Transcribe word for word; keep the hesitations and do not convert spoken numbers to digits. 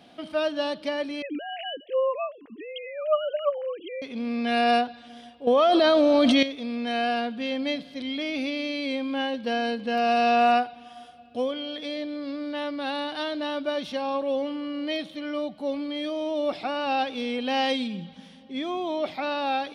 فذكر ولو جئنا بمثله مددا قل إنما أنا بشر مثلكم يوحى إلي يوحى